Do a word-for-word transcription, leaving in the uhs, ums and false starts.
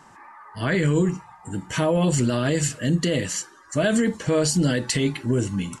I hold the power of life and death for every person I take with me.